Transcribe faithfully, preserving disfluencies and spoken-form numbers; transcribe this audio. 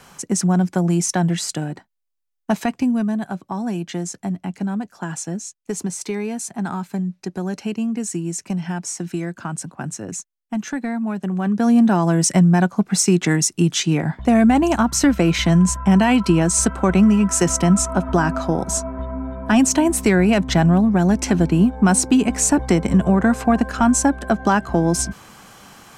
is one of the least understood. Affecting women of all ages and economic classes, this mysterious and often debilitating disease can have severe consequences and trigger more than one billion dollars in medical procedures each year. There are many observations and ideas supporting the existence of black holes. Einstein's theory of general relativity must be accepted in order for the concept of black holes